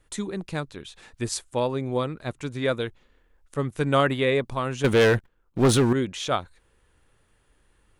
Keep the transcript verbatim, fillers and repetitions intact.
two encounters, this falling one after the other, from Thénardier upon Javert, was a rude shock.